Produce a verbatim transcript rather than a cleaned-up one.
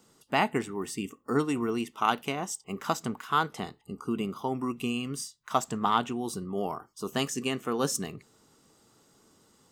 Backers will receive early release podcasts and custom content, including homebrew games, custom modules, and more. So thanks again for listening.